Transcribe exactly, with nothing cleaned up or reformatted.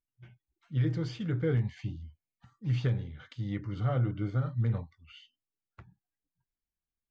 Il est aussi le père d'une fille, Ifyanir, qui épousera le devin Mélampous.